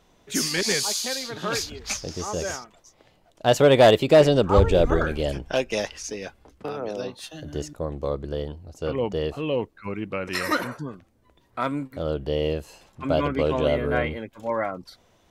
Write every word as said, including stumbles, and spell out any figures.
Two minutes. I can't even hurt you. Calm down. I swear to God, if you guys are in the blowjob room again. Okay, see ya. Barbulation. Discord Barbulation. What's up, hello, Dave? Hello, Cody, by the ocean. I'm. Hello, Dave. I'm by the blowjob room. In a couple rounds.